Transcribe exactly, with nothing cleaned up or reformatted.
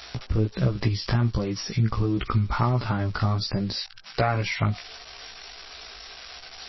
Output of these templates include compile time constants, data structure,